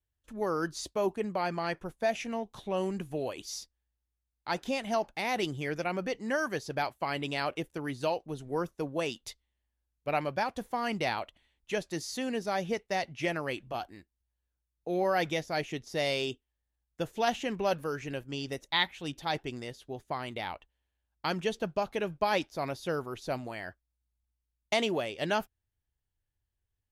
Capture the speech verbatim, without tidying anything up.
words spoken by my professional cloned voice. I can't help adding here that I'm a bit nervous about finding out if the result was worth the wait. But I'm about to find out just as soon as I hit that generate button. Or I guess I should say, the flesh and blood version of me that's actually typing this will find out. I'm just a bucket of bytes on a server somewhere. Anyway, enough.